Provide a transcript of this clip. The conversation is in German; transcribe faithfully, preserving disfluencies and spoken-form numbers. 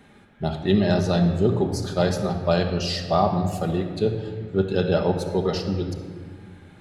Nachdem er seinen Wirkungskreis nach Bayerisch Schwaben verlegte, wird er der Augsburger Schule